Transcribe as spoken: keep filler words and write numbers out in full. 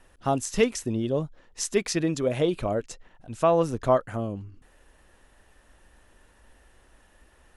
Hans takes the needle, sticks it into a hay cart, and follows the cart home.